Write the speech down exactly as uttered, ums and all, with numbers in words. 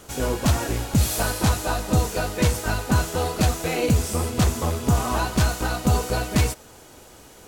Your body. Pop, pop, pop, poker face. Pop, pop, poker face.